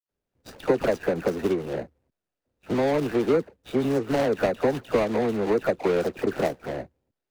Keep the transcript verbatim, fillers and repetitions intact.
Сто процентов зрения. Но он живет и не знает о том, что оно у него такое распрекрасное.